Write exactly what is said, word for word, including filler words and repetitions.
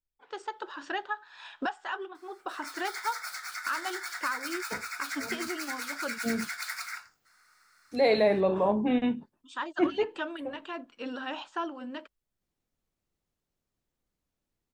الست بحسرتها، بس قبل ما تموت بحسرتها عملت تعويذ عشان تأذي الموظفة دي. لا اله الا الله. مش عايزة اقول لك كم النكد اللي هيحصل، والنكد